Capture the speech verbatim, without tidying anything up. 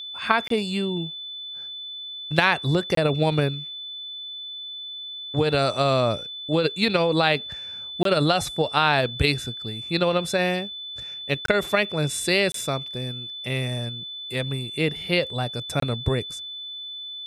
how can you not look at a woman with a, uh, with, you know, like with a lustful eye, basically, you know what I'm saying? And Kirk Franklin said something, and I mean, it hit like a ton of bricks.